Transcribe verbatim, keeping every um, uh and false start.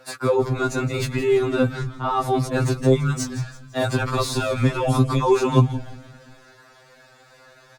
gekomen met een inspirerende avond entertainment. En toen heb ik als uh, middel gekozen om